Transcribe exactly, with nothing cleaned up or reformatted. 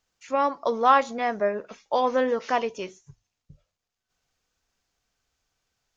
from a large number of other localities.